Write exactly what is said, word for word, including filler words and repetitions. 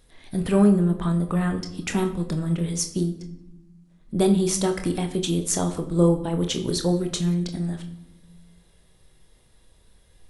and throwing them upon the ground, he trampled them under his feet. Then he struck the effigy itself a blow by which it was overturned and left